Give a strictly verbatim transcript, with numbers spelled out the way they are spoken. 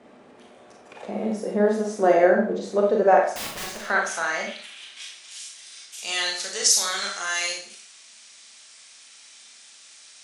Okay, so here's this layer. We just looked at the back, the front side. And for this one, I